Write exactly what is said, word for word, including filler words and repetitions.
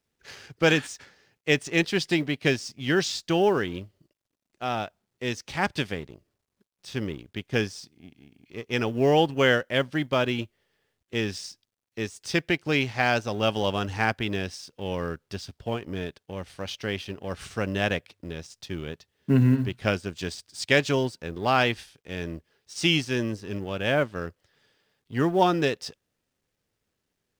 But it's it's interesting because your story uh, is captivating to me, because in a world where everybody is is typically has a level of unhappiness or disappointment or frustration or freneticness to it, mm-hmm. because of just schedules and life and seasons and whatever, you're one that